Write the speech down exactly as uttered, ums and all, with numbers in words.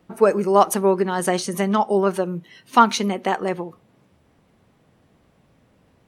I've worked with lots of organisations and not all of them function at that level.